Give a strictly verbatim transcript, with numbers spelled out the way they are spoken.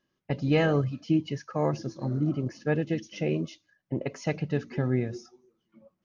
At Yale he teaches courses on leading strategic change and executive careers.